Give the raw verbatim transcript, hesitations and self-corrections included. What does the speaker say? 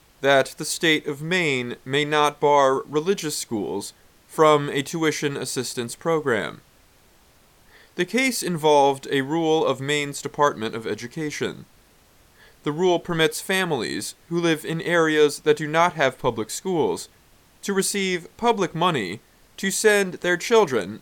that the state of Maine may not bar religious schools from a tuition assistance program. The case involved a rule of Maine's Department of Education. The rule permits families who live in areas that do not have public schools to receive public money to send their children